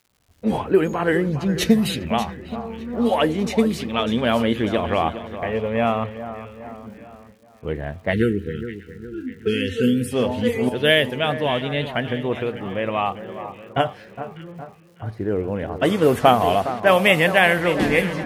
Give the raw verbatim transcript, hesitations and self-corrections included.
哇，六零八的人已经清醒了，哇，已经清醒了。林伟阳没睡觉是吧？感觉怎么样？为啥？感觉如何？对，深色皮肤，对不对？怎么样？做好今天全程坐车的准备了吧？啊啊啊！骑六十公里啊，把衣服都穿好了，在我面前站的是五年级。